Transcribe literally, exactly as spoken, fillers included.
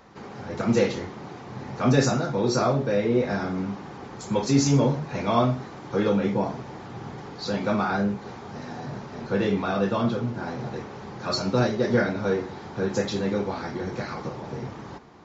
感謝主，感謝神啦，保守俾誒、嗯、牧師師母平安去到美國。雖然今晚誒佢哋唔係我哋當中，但係我哋求神都係一樣去去藉住你嘅話語去教導我哋。